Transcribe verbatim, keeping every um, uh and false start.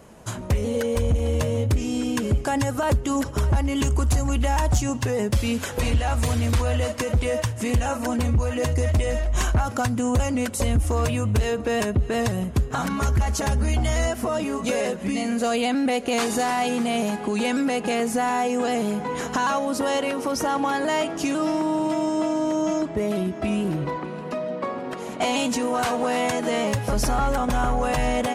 Baby, can never do any little thing without you, baby. We love when you bolekete, we love when you bolekete. I can do anything for you, baby, baby. I'ma catch a grenade for you, baby. Nenzo yembekeza ine, kuyembekeza iwe. I was waiting for someone like you, baby. Ain't you aware that for so long I waited?